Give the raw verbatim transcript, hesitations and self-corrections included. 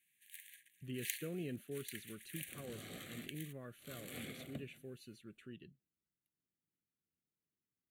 The Estonian forces were too powerful, and Ingvar fell and the Swedish forces retreated.